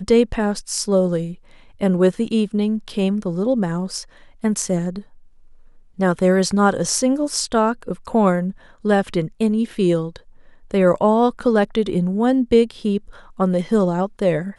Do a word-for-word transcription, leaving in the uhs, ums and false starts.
The day passed slowly, and with the evening came the little mouse and said, "Now there is not a single stalk of corn left in any field. They are all collected in one big heap on the hill out there."